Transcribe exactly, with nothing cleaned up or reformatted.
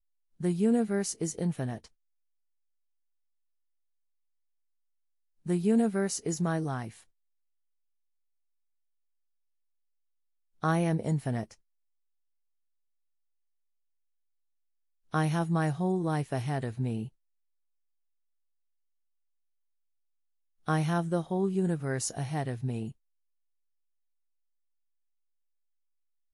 The universe is infinite. The universe is my life. I am infinite. I have my whole life ahead of me. I have the whole universe ahead of me.